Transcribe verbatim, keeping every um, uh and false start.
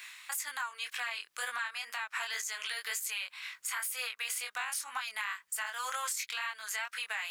सोनावनिफ्राय बोरमा मेन्दा फालोजों लोगोसे सासे बेसेबा समायना जारौरौ सिख्ला नुजाफैबाय।